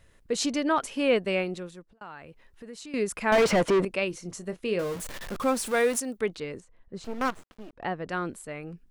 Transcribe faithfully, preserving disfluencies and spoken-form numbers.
But she did not hear the angel's reply, for the shoes carried her through the gate into the fields, across roads and bridges, and she must keep ever dancing.